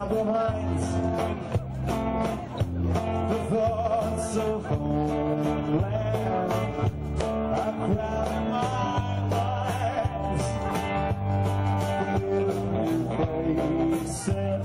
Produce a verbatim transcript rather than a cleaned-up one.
behind the thoughts of homeland are crowding my mind. Beautiful places.